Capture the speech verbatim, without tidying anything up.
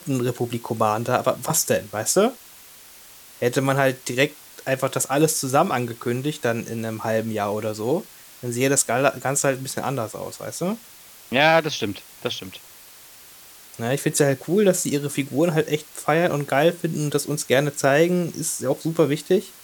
Republic Commander, aber was denn, weißt du? Hätte man halt direkt einfach das alles zusammen angekündigt, dann in einem halben Jahr oder so, dann sähe das Ganze halt ein bisschen anders aus, weißt du? Ja, das stimmt, das stimmt. Na, ich finde es ja halt cool, dass sie ihre Figuren halt echt feiern und geil finden und das uns gerne zeigen, ist ja auch super wichtig.